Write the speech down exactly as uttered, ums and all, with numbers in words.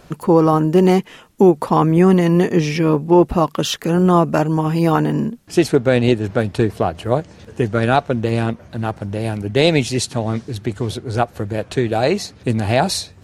کولاندن او کامیون جبو پاکش کرنا بر ماهیانن. Since we've been here, there's been two floods, right? They've been up and down and up and down. The damage this time is because it was up for about two days in the house.